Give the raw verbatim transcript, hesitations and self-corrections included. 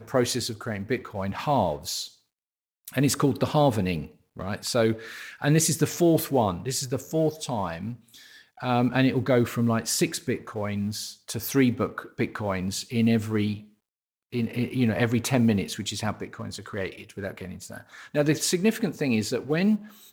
process of creating Bitcoin halves. And it's called the halvening, right? So, and this is the fourth one. This is the fourth time. Um, and it will go from like six Bitcoins to three book Bitcoins in every, in, in you know, every ten minutes, which is how Bitcoins are created, without getting into that. Now, the significant thing is that when